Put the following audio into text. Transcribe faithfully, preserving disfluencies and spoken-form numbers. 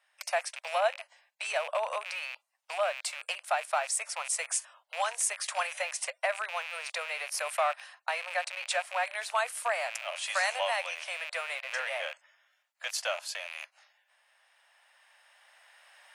Text BLOOD, B L O O D, BLOOD to eight five five, six one six, one six two zero. Thanks to everyone who has donated so far. I even got to meet Jeff Wagner's wife, Fran. Oh, she's Fran and lovely. Maggie came and donated Very today. Very good. Good stuff, Sandy.